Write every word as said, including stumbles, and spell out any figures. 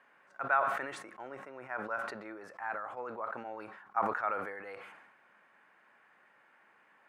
about finished. The only thing we have left to do is add our holy guacamole avocado verde.